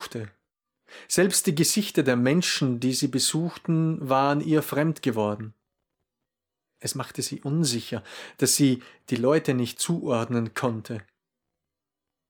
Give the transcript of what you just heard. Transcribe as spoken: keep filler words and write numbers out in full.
Selbst die Gesichter der Menschen, die sie besuchten, waren ihr fremd geworden. Es machte sie unsicher, dass sie die Leute nicht zuordnen konnte.